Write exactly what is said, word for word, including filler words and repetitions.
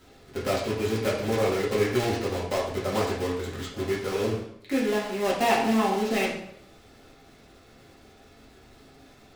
Ja taas tuntui sitä, että moraali oli joustavampaa kuin mitä matikointi esimerkiksi kuvitellaan. Kyllä, joo. Nämä on usein